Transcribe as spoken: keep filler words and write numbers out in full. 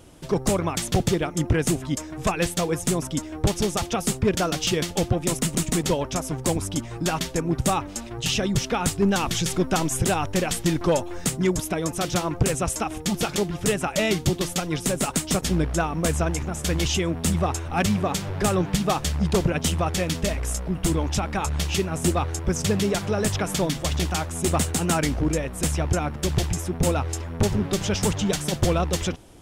Kokormax, popieram imprezówki, walę stałe związki. Po co zawczasu wpierdalać się w obowiązki? Wróćmy do czasów gąski, lat temu dwa. Dzisiaj już każdy na wszystko tam sra. Teraz tylko nieustająca jampreza. Staw w płucach robi freza, ej, bo dostaniesz zeza. Szacunek dla meza, niech na scenie się kiwa. Arriva, galon piwa i dobra dziwa. Ten tekst kulturą czaka się nazywa. Bezwzględny jak laleczka, stąd właśnie ta ksywa. A na rynku recesja, brak do popisu pola. Powrót do przeszłości jak z Opola do przed...